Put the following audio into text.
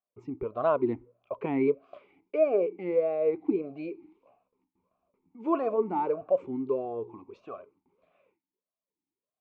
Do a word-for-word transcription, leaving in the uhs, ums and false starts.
imperdonabile, ok? E eh, quindi volevo andare un po' a fondo con la questione.